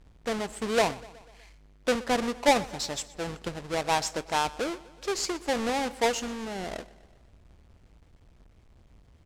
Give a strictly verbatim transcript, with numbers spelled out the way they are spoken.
των οφειλών, των καρμικών θα σας πούν και θα διαβάσετε κάπου και συμφωνώ εφόσον